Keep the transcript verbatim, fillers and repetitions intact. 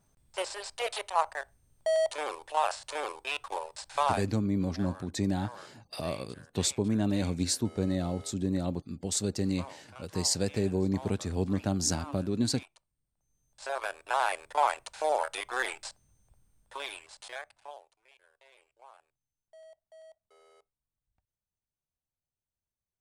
This is Digitalker. two plus two equals five. Vedomí možno Putina, to spomínané jeho vystúpenie a odsúdenie alebo posvetenie tej svätej vojny proti hodnotám západu. Sa... seventy-nine point four degrees. Please check voltmeter A one.